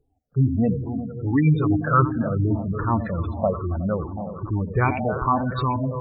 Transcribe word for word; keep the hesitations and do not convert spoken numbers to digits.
These minutes, Marines are constantly making counter to fight their nose, through adaptable problem solving,